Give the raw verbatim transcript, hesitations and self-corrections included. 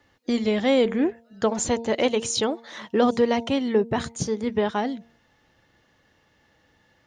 Il est réélu dans cette élection, lors de laquelle le Parti libéral gagne.